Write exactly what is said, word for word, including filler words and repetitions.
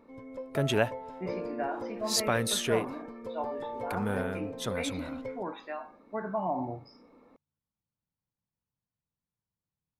跟住咧 ，spine straight， 咁樣鬆下鬆下。